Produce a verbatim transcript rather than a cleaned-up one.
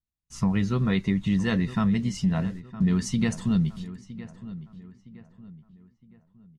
Son rhizome a été utilisé à des fins médicinales, mais aussi gastronomiques.